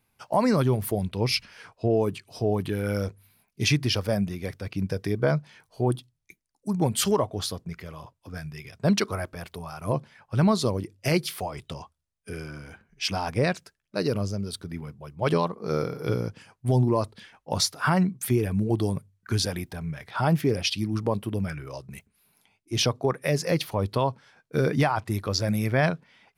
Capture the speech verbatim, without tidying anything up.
Ami nagyon fontos, hogy, hogy és itt is a vendégek tekintetében, hogy úgymond szórakoztatni kell a, a vendéget. Nem csak a repertoárral, hanem azzal, hogy egyfajta ö, slágert, legyen az nemzetközi vagy, vagy magyar ö, ö, vonulat, azt hányféle módon közelítem meg, hányféle stílusban tudom előadni. És akkor ez egyfajta ö, játék a zenével,